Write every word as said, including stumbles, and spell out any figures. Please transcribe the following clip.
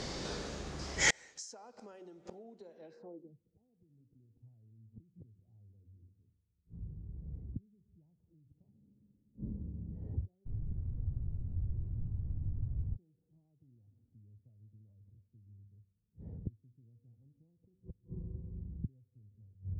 Sag meinem Bruder, er soll das Erbe mit mir teilen, bitte es aller Jesus. Dieses Blatt und Fach. So fragen nach dir, sagen die Leute zu Jesus. Wissen Sie, was er antwortet? Wer sind meine